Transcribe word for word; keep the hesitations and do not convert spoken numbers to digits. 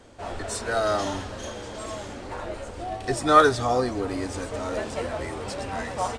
It's um, it's not as Hollywoody as I thought it was going to be, which is nice.